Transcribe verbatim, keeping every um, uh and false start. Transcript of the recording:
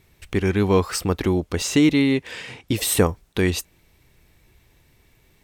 В перерывах смотрю по серии, и все. То есть